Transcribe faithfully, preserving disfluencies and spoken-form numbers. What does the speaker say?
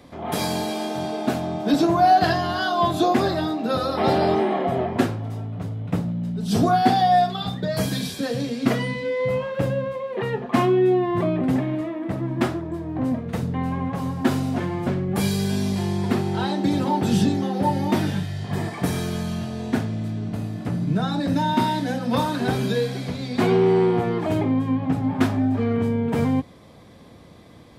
There's a red house over yonder. It's where my baby stays. I ain't been home to see my woman ninety-nine and one half days.